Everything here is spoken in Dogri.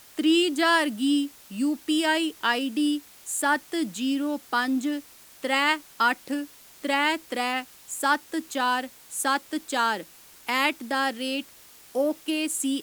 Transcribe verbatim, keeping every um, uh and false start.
त्रीह् ज्हार गी यूपीआई आईडी सत्त जीरो पंज त्रै अट्ठ त्रै त्रै सत्त चार सत्त चार at the rate okay C